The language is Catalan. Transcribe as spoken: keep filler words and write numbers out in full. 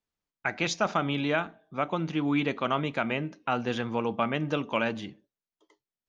Aquesta família va contribuir econòmicament al desenvolupament del col·legi.